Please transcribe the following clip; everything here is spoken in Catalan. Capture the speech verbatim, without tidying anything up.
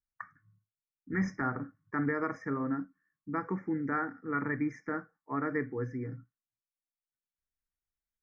Més tard, també a Barcelona, va cofundar la revista Hora de Poesia.